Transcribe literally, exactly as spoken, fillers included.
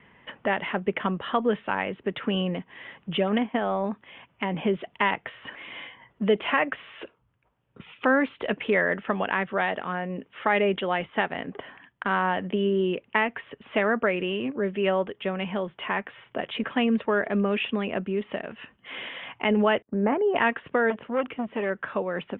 that have become publicized between Jonah Hill and his ex. The texts first appeared, from what I've read, on Friday, July seventh. Uh, the ex, Sarah Brady, revealed Jonah Hill's texts that she claims were emotionally abusive and what many experts would consider coercive